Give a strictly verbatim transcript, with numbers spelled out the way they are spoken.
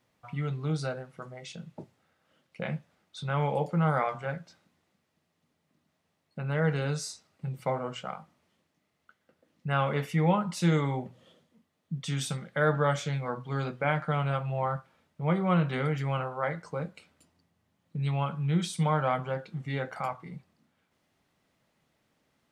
you would lose that information. Okay, so now we'll open our object, and there it is in Photoshop. Now if you want to do some airbrushing or blur the background out more, then what you want to do is you want to right click and you want New Smart Object via Copy.